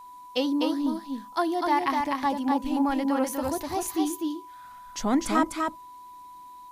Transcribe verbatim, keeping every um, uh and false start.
ای ماهی، آیا در عهد قدیم و پیمان درست خود هستی؟ چون تب تب